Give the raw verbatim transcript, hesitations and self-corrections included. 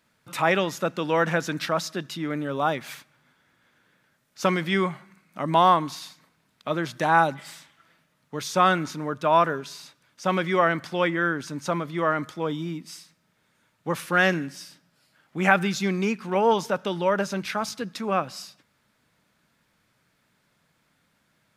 titles that the Lord has entrusted to you in your life. Some of you are moms, others dads. We're sons and we're daughters. Some of you are employers and some of you are employees. We're friends. We have these unique roles that the Lord has entrusted to us.